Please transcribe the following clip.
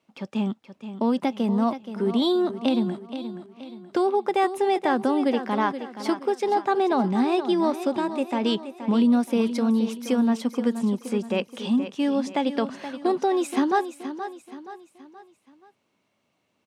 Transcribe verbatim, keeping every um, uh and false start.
拠点、大分県のグリーンエルム。東北で集めたどんぐりから食事のための苗木を育てたり、森の成長に必要な植物について研究をしたりと、本当に様々